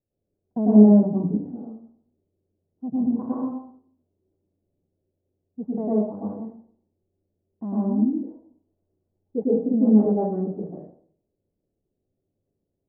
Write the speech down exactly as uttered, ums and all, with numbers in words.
I know I'm control. I can tell. It's very quiet. And you're sitting in the other room with her.